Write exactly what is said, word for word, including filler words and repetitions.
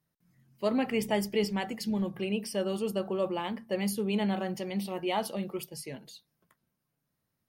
Forma cristalls prismàtics monoclínics sedosos de color blanc, també sovint en arranjaments radials o incrustacions.